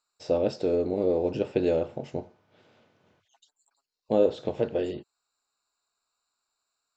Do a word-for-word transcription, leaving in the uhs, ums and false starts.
Ça reste, euh, moi, euh, Roger Federer, franchement. Ouais, parce qu'en fait, bah, il-